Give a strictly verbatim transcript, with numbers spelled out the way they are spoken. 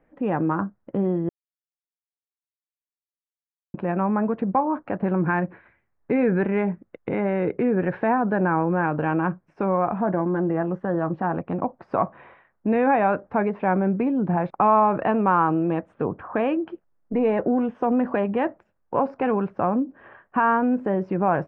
tema i om man går tillbaka till de här ur, eh, urfäderna och mödrarna, så har de en del att säga om kärleken också. Nu har jag tagit fram en bild här av en man med ett stort skägg. Det är Olsson med skägget, Oskar Olsson. Han sägs ju vara